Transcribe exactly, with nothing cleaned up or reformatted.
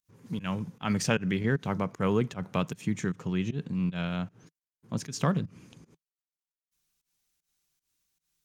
you know, I'm excited to be here, talk about Pro League, talk about the future of collegiate, and uh, let's get started.